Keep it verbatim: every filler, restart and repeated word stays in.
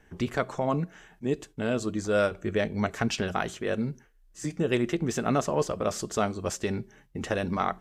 Dekakorn mit, ne, so dieser, wir werden, man kann schnell reich werden. Sieht in der Realität ein bisschen anders aus, aber das ist sozusagen so, was den, den Talent mag.